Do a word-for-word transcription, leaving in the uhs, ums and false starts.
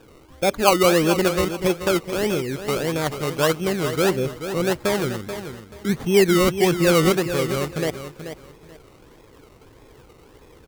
That's why we other ribbon events take place annually for Air National Guardsmen, reservists, and their family members. Each year the Air Force Yellow Ribbon Program connects